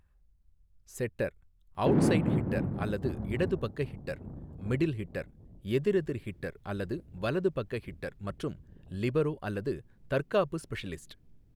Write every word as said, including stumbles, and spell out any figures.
செட்டர், outside hitter அல்லது இடது பக்க ஹிட்டர், மிடில் ஹிட்டர், எதிரெதிர் ஹிட்டர் அல்லது வலது பக்க ஹிட்டர் மற்றும் லிபரோ அல்லது தற்காப்பு ஸ்பெஷலிஸ்ட்.